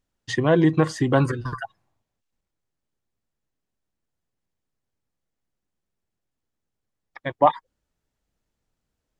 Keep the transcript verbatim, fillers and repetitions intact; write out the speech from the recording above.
شمال لقيت نفسي بنزل تحت. البحر.